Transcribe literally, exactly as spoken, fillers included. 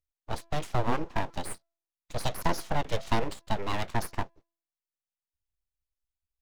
was built for one purpose: to successfully defend the America's Cup.